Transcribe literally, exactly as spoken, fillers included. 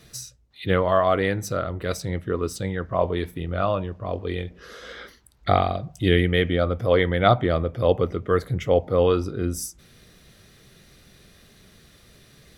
you know, our audience, uh, I'm guessing if you're listening, you're probably a female and you're probably, uh, you know, you may be on the pill, you may not be on the pill, but the birth control pill is, is